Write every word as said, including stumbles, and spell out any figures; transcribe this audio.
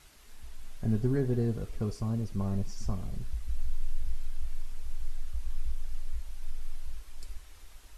And the derivative of cosine is minus sine.